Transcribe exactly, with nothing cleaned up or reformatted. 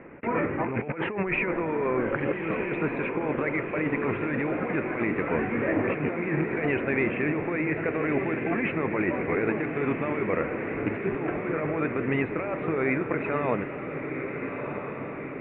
Но по большому счету, критично успешности школы дорогих политиков, что люди уходят в политику. В общем, там есть две, конечно, вещи. Люди уходят, есть, которые уходят в публичную политику, это те, кто идут на выборы. И те, кто уходят работать в администрацию, идут профессионалами.